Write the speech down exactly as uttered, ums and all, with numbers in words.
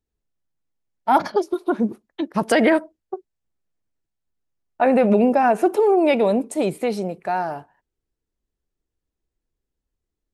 아, 갑자기요? 아, 근데 뭔가 소통 능력이 원체 있으시니까